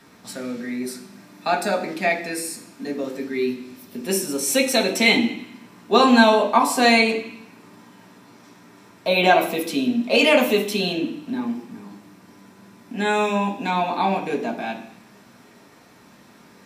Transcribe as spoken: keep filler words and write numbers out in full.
Also agrees. Hot Tub and Cactus, they both agree that this is a six out of ten. Well, no, I'll say eight out of fifteen. eight out of fifteen, no, no. No, no, I won't do it that bad.